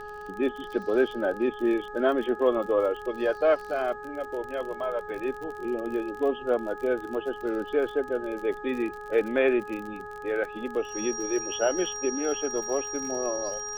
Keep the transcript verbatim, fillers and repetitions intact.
Ειδήσεις και πολλές συναντήσεις. ενάμιση χρόνο τώρα. Στο διατάφτα πριν από μια εβδομάδα περίπου, ο Γενικός Γραμματέας Δημόσιας Περιουσίας έκανε δεκτή εν μέρη την ιεραρχική προσφυγή του Δήμου Σάμης και μείωσε το πρόστιμο